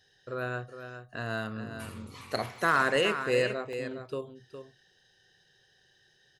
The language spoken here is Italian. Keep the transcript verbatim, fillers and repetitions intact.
ehm, trattare per appunto